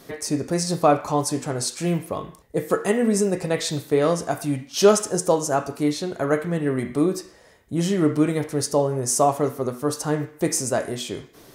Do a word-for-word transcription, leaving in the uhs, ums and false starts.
to the PlayStation five console you're trying to stream from. If for any reason the connection fails after you just install this application, I recommend you reboot. Usually rebooting after installing this software for the first time fixes that issue.